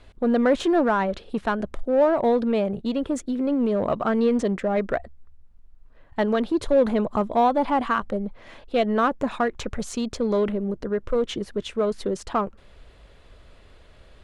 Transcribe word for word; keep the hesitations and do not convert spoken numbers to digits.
When the merchant arrived, he found the poor old man eating his evening meal of onions and dry bread. And when he told him of all that had happened, he had not the heart to proceed to load him with the reproaches which rose to his tongue.